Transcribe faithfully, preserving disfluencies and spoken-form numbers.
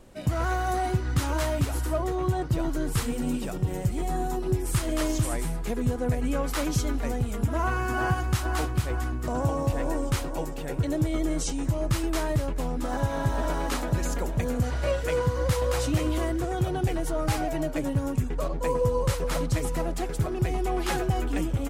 Rolling through the city, let him sing. Right. Every other radio station playing my. Okay. Oh, okay. Okay. In a minute she gon' be right up on mine. Let's go. Hey. Hey. She ain't had none in a minute, so I'm really finna put it on you. Hey. You just got a text from your man on him like he ain't.